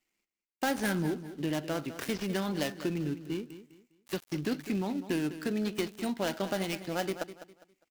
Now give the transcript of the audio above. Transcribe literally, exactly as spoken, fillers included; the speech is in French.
Pas un mot de la part du président de la communauté sur ces documents de communication pour la campagne électorale des partis.